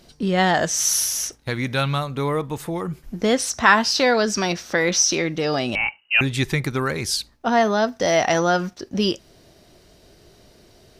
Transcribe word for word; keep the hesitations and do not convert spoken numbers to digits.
Yes. Have you done Mount Dora before? This past year was my first year doing it. What did you think of the race? Oh, I loved it. I loved the